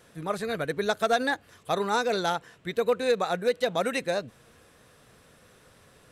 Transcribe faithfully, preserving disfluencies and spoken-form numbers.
විමර්ශන වැඩපිළිවෙලක් හදන්න කරුණාකරලා පිටකොටුවේ අඩු වෙච්ච බඩු ටික